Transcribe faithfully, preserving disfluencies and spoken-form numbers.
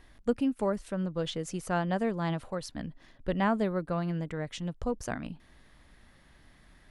Looking forth from the bushes, he saw another line of horsemen, but now they were going in the direction of Pope's army.